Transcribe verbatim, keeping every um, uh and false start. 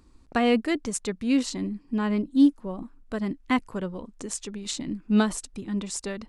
By a good distribution, not an equal, but an equitable distribution must be understood.